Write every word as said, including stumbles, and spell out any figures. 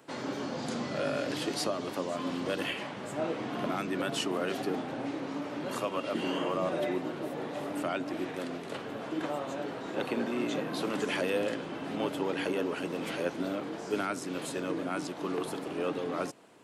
آه شيء صعب طبعا. امبارح كان عندي ماتش وعرفت الخبر قبل المباراة على طول، فعلت جدا، لكن دي سنة الحياة. الموت هو الحقيقة الوحيدة اللي في حياتنا. بنعزي نفسنا وبنعزي كل أسرة الرياضة وبنعزي